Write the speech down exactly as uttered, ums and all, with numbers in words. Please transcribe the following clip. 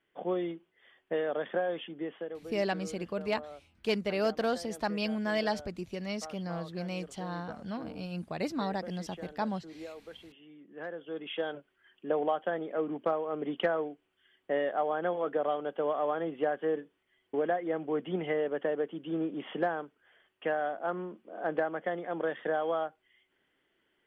de la Misericordia, que entre otros es también una de las peticiones que nos viene hecha, ¿no?, en Cuaresma, ahora que nos acercamos.